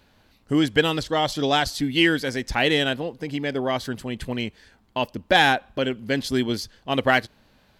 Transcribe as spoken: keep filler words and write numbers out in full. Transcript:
who has been on this roster the last two years as a tight end. I don't think he made the roster in twenty twenty off the bat, but eventually was on the practice